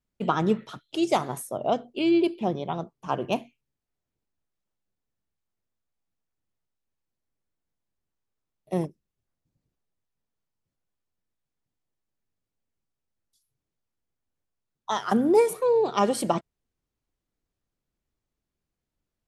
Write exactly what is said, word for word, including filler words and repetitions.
많이 바뀌지 않았어요? 일, 이 편이랑 다르게? 응. 아, 안내상 아저씨